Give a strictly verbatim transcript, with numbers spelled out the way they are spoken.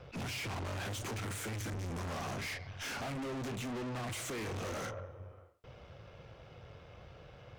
Nashala has put her faith in you, Mirage. I know that you will not fail her.